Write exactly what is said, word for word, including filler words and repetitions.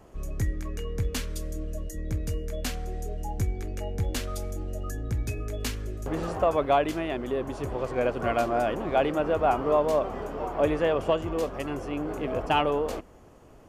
विशेष त अब गाडीमै हामीले विशेष फोकस गरेका छौँ डाँडामा हैन। गाडीमा चाहिँ अब हाम्रो अब अहिले चाहिँ अब सजिलो फाइनान्सिङ चाँडो